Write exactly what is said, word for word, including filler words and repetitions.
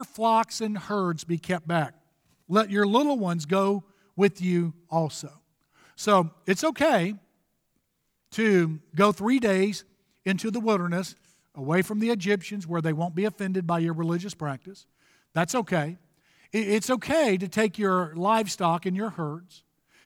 flocks and herds be kept back. Let your little ones go with you also. So it's okay to go three days into the wilderness, away from the Egyptians, where they won't be offended by your religious practice. That's okay. It's okay to take your livestock and your herds